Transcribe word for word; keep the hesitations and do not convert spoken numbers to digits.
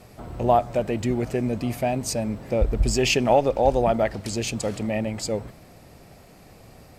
a lot that they do within the defense, and the, the position, all the all the linebacker positions are demanding. So